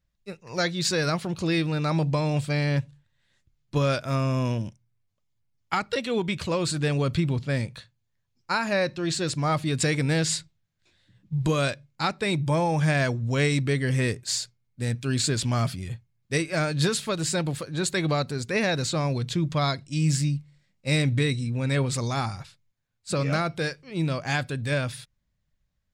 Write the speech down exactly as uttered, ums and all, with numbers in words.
like you said, I'm from Cleveland. I'm a Bone fan. But um, I think it would be closer than what people think. I had three six Mafia taking this, but I think Bone had way bigger hits than three six Mafia. They uh, just for the simple, just think about this. They had a song with Tupac, Easy, and Biggie when they was alive. So yep. Not that, you know, after death.